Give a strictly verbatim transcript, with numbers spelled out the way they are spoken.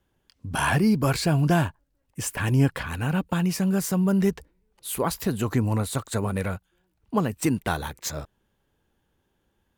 भारी वर्षा हुँदा स्थानीय खाना र पानीसँग सम्बन्धित स्वास्थ्य जोखिम हुन सक्छ भनेर मलाई चिन्ता लाग्छ।